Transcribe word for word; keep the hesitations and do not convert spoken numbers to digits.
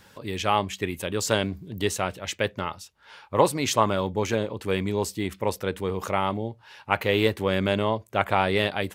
je Žálm štyridsaťosem, desať až pätnásť. Rozmýšľame o Bože, o Tvojej milosti v prostred Tvojho chrámu. Aké je Tvoje meno, taká je aj